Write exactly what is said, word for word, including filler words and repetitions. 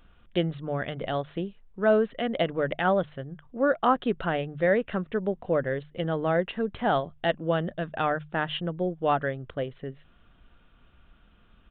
Dinsmore and Elsie, Rose and Edward Allison were occupying very comfortable quarters in a large hotel at one of our fashionable watering places.